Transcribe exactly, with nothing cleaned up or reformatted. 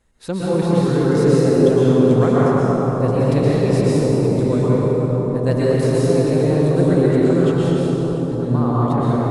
Some voices said that John was right, that he intended to see his wife, and that they would see his liberty of conscience, and the mob retired.